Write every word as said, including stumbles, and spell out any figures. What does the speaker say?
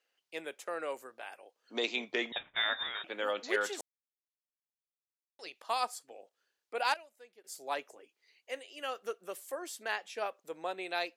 in the turnover battle. Making big men in their own territory. Which is really possible, but I don't think it's likely. And, you know, the, the first matchup, the Monday night